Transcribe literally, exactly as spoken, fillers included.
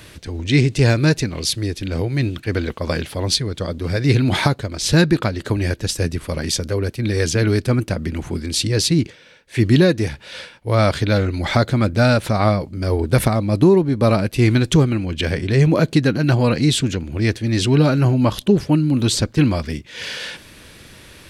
توجيه اتهامات رسمية له من قبل القضاء الفرنسي، وتعد هذه المحاكمة سابقة لكونها تستهدف رئيس دولة لا يزال يتمتع بنفوذ سياسي في بلاده. وخلال المحاكمة دافع أو دفع مادورو ببراءته من التهم الموجهة إليه، مؤكدا أنه رئيس جمهورية فنزويلا، أنه مخطوف منذ السبت الماضي.